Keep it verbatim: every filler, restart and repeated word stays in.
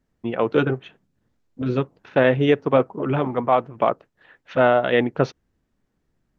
يعني او تقدر مش بالظبط، فهي بتبقى كلها جنب بعض في بعض. فيعني